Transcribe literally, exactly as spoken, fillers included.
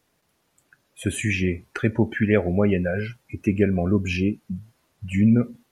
Ce sujet, très populaire au Moyen Âge, est également l'objet d'une